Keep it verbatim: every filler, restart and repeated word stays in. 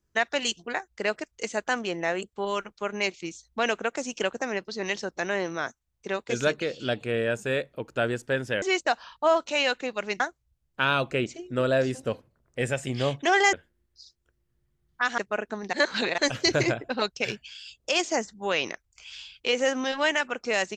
Una película, creo que esa también la vi por, por Netflix. Bueno, creo que sí, creo que también le pusieron El sótano de Matt. Creo que Es la sí. que, la que hace Octavia Spencer. ¿Has visto? Ok, ok, por fin. Ah, Ah, ok, sí, no la he sí. visto. Esa sí no. No la... Ajá, te puedo recomendar. Ok, esa es buena. Esa es muy buena porque